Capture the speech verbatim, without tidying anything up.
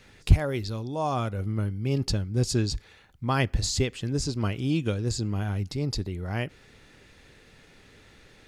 carries a lot of momentum. This is my perception. This is my ego. This is my identity, right?